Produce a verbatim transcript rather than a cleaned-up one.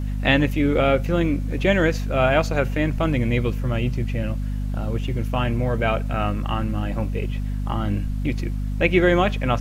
And if you're uh, feeling generous, uh, I also have fan funding enabled for my YouTube channel, uh, which you can find more about um, on my homepage on YouTube. Thank you very much, and I'll